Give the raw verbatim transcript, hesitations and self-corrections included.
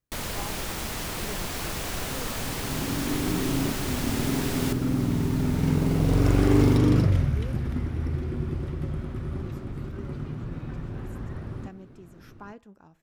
Damit diese Spaltung auf